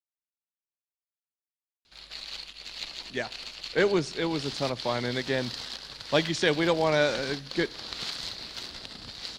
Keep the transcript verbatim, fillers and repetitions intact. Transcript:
Yeah, it was it was a ton of fun, and again, like you said, we don't want to get